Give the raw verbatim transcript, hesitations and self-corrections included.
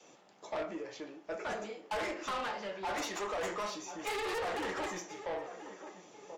Quite a bit actually. I think. Quite a bit? I think how much a bit? I think she broke up because she's his. I think because he's deformed.